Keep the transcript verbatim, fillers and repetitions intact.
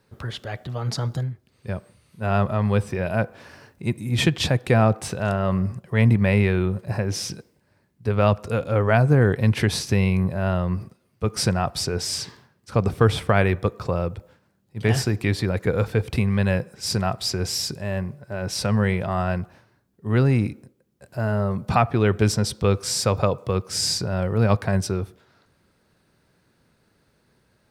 perspective on something. Yep. No, I'm with you. I, you should check out, um, Randy Mayo has developed a, a rather interesting um, book synopsis. It's called the First Friday Book Club. He basically yeah. gives you like a fifteen minute synopsis and a summary on really um, popular business books, self-help books, uh, really all kinds of